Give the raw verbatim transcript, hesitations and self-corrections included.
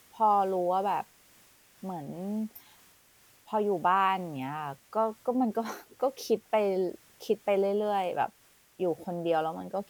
พอรู้ว่าแบบ เหมือน พออยู่บ้าน อย่างเงี้ย ก็ ก็มัน ก็ ก็คิดไป คิดไปเรื่อย ๆ แบบอยู่คนเดียว แล้วมันก็